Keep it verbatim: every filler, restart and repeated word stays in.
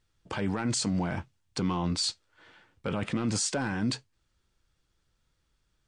pay ransomware demands, but I can understand